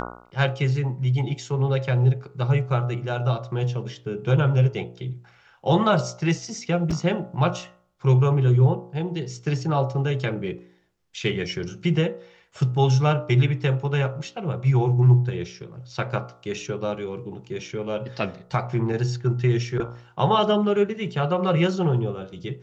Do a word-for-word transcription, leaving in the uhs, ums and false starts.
herkesin ligin ilk sonuna kendini daha yukarıda ileride atmaya çalıştığı dönemlere denk geliyor. Onlar stressizken biz hem maç programıyla yoğun hem de stresin altındayken bir şey yaşıyoruz. Bir de futbolcular belli bir tempoda yapmışlar ama bir yorgunluk da yaşıyorlar. Sakatlık yaşıyorlar, yorgunluk yaşıyorlar. E, tabii. Takvimleri sıkıntı yaşıyor. Ama adamlar öyle değil ki. Adamlar yazın oynuyorlar ligi.